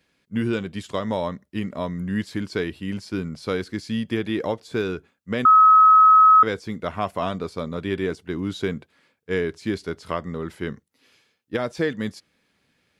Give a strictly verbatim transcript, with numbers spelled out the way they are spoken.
nyhederne de strømmer om, ind om nye tiltag hele tiden. Så jeg skal sige, det her det er optaget mandag, hver ting, der har forandret sig, når det her det altså bliver udsendt øh, tirsdag tretten nul fem. Jeg har talt med en